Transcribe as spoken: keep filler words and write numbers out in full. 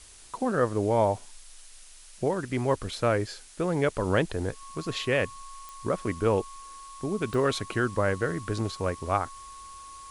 corner of the wall, or to be more precise, filling up a rent in it, was a shed, roughly built, but with a door secured by a very businesslike lock.